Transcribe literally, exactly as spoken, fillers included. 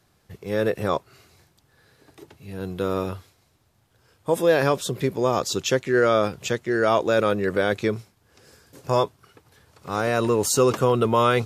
and it helped. And uh, hopefully that helps some people out. So check your uh, check your outlet on your vacuum pump. I add a little silicone to mine.